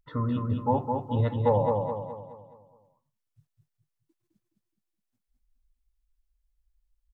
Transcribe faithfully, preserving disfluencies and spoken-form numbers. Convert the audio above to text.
to read the book he had bought.